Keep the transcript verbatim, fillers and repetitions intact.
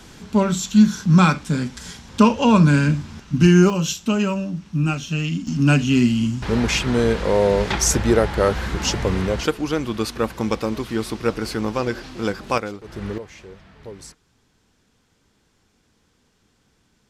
polskich matek. To one były ostoją naszej nadziei. My musimy o sybirakach przypominać. Szef Urzędu do Spraw Kombatantów i Osób Represjonowanych Lech Parel o tym losie Polski.